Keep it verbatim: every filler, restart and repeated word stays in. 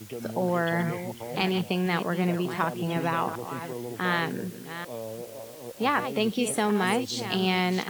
or anything that we're going to be talking about. Um, yeah, thank you so much. And